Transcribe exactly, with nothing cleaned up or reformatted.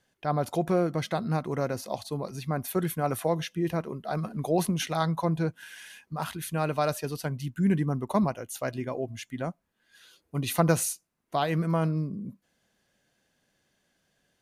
damals Gruppe überstanden hat oder das auch so sich mal ins Viertelfinale vorgespielt hat und einmal einen Großen schlagen konnte. Im Achtelfinale war das ja sozusagen die Bühne, die man bekommen hat als Zweitliga-Oben-Spieler. Und ich fand, das war eben immer ein